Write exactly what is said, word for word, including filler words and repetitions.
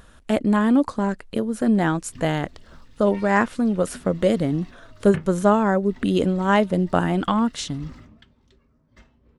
At nine o'clock, it was announced that, though raffling was forbidden, the bazaar would be enlivened by an auction.